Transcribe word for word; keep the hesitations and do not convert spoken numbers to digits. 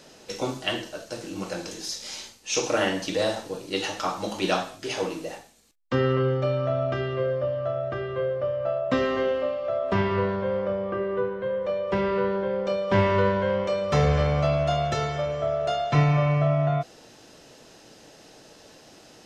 عند الطفل المتمترس. شكرا على الانتباه، وإلى الحلقة مقبلة بحول الله.